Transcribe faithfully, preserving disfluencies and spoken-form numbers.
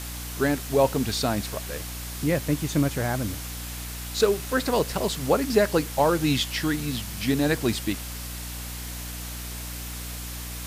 Grant, welcome to Science Friday. Yeah, thank you so much for having me. So, first of all, tell us, what exactly are these trees, genetically speaking?